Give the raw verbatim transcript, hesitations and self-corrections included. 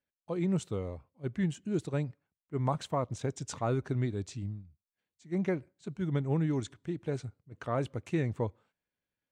og endnu større, og i byens yderste ring blev maksfarten sat til tredive kilometer i timen. Til gengæld så bygger man underjordiske p-pladser med gratis parkering for